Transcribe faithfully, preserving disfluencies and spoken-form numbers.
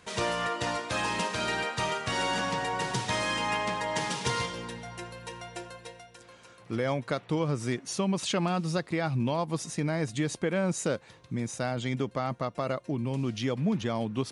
Leão quatorze, somos chamados a criar novos sinais de esperança. Mensagem do Papa para o nono Dia Mundial dos